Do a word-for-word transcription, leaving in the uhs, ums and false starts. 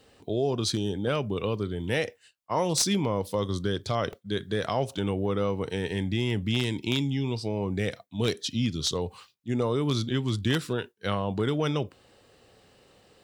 orders here and there, but other than that, I don't see motherfuckers that type that that often or whatever, and, and then being in uniform that much either. So you know, it was it was different, um, but it wasn't no